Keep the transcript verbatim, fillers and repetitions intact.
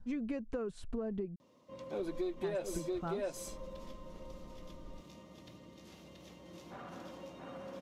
Did you get those splendid... That was a good guess, a good guess.